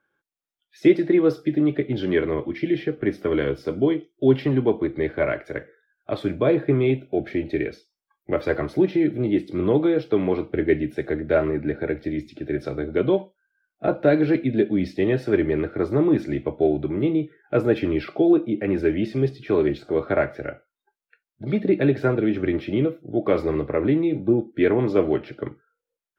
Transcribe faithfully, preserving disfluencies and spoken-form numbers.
Все эти три воспитанника инженерного училища представляют собой очень любопытные характеры, а судьба их имеет общий интерес. Во всяком случае, в ней есть многое, что может пригодиться как данные для характеристики тридцатых годов, а также и для уяснения современных разномыслий по поводу мнений о значении школы и о независимости человеческого характера. Дмитрий Александрович Брянчанинов в указанном направлении был первым заводчиком.